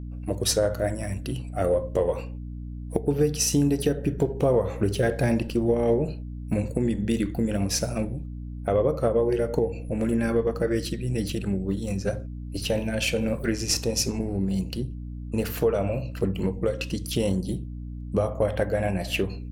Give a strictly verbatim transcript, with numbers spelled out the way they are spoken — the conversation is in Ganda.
mu kusaakaanya nti our power. Okuva ekisinde kya People Power lwe kyatandikibwawo mu nkumi bbiri kkumi na musanvu, ababaka abawerako omuli n'ababaka b'ekibiina ekiri mu buyinza ekya National Resistance Movement ne Forum for Democratic Change bakwatagana nakyo.